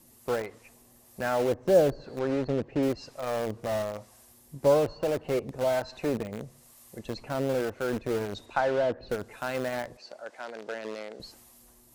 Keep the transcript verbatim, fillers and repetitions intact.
for age. Now with this, we're using a piece of uh, borosilicate glass tubing, which is commonly referred to as Pyrex or Kymax, our common brand names.